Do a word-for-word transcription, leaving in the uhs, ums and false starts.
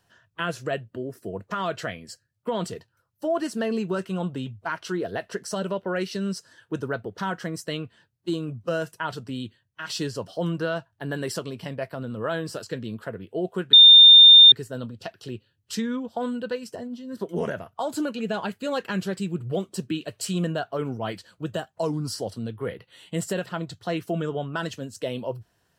as Red Bull Ford powertrains. Granted, Ford is mainly working on the battery electric side of operations, with the Red Bull powertrains thing being birthed out of the ashes of Honda, and then they suddenly came back on their own, so that's going to be incredibly awkward, because then there'll be technically two Honda-based engines, but whatever. Ultimately, though, I feel like Andretti would want to be a team in their own right with their own slot on the grid, instead of having to play Formula One management's game of